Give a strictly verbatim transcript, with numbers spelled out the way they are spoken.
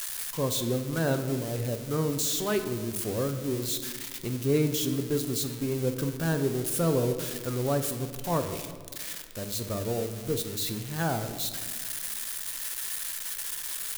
Of course, a young man whom I had known slightly before, who was engaged in the business of being a companionable fellow in the life of the party. That is about all the business he has.